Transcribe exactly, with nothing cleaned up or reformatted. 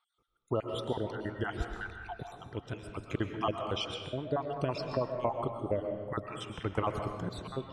която скоро не видяхме на темата Кривбат беше спомнен, там се казва малка кола, която е супер градска Тесла.